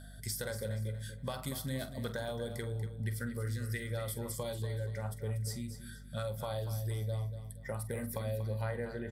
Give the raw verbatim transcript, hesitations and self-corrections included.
किस तरह करेंगे। बाकी उसने बताया हुआ कि वो डिफरेंट वर्जन्स देगा, सोर्स फाइल देगा, ट्रांसपेरेंसी फाइल्स देगा, ट्रांसपेरेंट फाइल्स और हाई रेजोल्यूशन